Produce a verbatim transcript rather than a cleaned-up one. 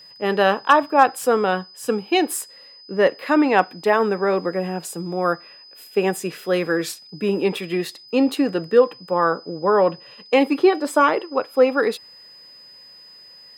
And uh, I've got some uh, some hints that coming up down the road, we're going to have some more fancy flavors being introduced into the Built Bar world. And if you can't decide what flavor is